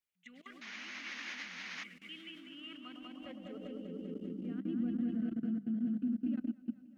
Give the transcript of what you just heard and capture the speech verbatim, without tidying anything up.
ಜೋಡ್ ಇಲ್ಲಿ ನೀರ್ ಮತ್ತ